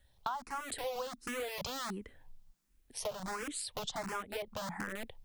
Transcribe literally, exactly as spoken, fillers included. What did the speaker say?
"I come to awake you indeed," said a voice which had not yet been heard.